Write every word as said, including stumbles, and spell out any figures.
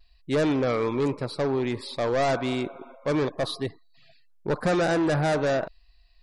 يمنع من تصور الصواب ومن قصده. وكما أن هذا